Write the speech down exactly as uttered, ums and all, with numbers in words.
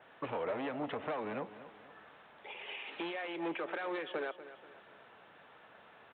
Por favor, había mucho fraude, ¿no? Y hay mucho fraude, es una...